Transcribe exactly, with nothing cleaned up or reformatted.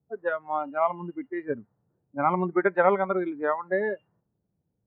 జ మా జనాల ముందు పెట్టేశారు. జనాల ముందు పెట్టారు. జనాలకందరికి తెలుసు. ఏవండీ